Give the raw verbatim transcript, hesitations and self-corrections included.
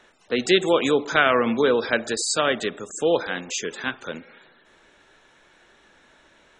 They did what your power and will had decided beforehand should happen.